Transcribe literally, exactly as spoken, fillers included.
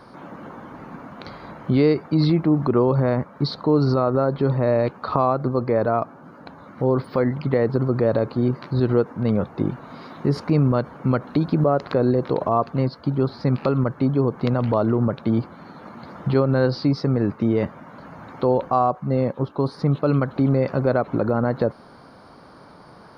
ये easy to grow है, इसको ज़्यादा जो है खाद वगैरह और फर्टिलाइज़र वगैरह की ज़रूरत नहीं होती। इसकी मिट्टी की बात कर ले तो आपने इसकी जो सिंपल मिट्टी जो होती है ना, बालू मिट्टी जो नर्सरी से मिलती है, तो आपने उसको सिंपल मिट्टी में अगर आप लगाना चाहते